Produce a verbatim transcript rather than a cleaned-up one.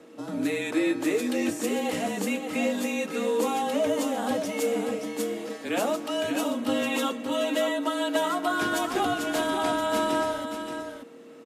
मेरे दिल से है निकली दुआएं आज रब नु मैं अपने मनावा